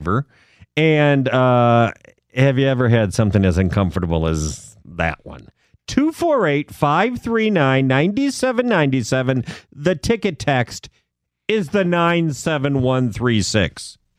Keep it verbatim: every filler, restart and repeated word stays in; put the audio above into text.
And uh, have you ever had something as uncomfortable as that one? two four eight, five three nine, nine seven nine seven. The ticket text is the nine seven one three six.